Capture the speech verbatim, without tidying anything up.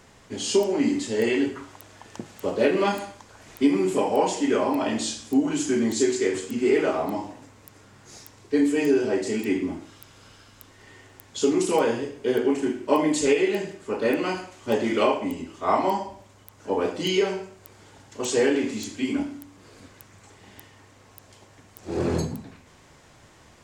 personlige tale for Danmark inden for Roskilde Omegns Fugleskydningsselskabs ideelle rammer. Den frihed har I tildelt mig. Så nu står jeg, øh, undskyld, og min tale for Danmark har jeg delt op i rammer og værdier og særlige discipliner.